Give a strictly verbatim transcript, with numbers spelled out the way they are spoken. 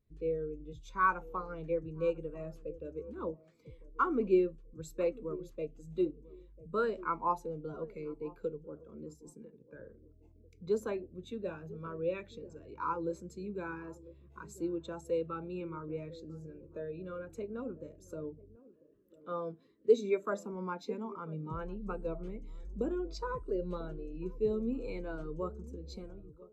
there and just try to find every negative aspect of it. No, I'm going to give respect where respect is due. But I'm also going to be like, okay, they could have worked on this, this, and that, the third. Just like with you guys and my reactions. I, I listen to you guys. I see what y'all say about me and my reactions, and the third, you know, and I take note of that. So, um, this is your first time on my channel. I'm Imani by government, but I'm Chocolate Imani. You feel me? And uh, welcome to the channel.